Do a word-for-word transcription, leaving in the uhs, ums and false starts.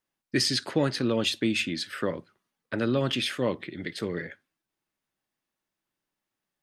This is quite a large species of frog, and the largest frog in Victoria.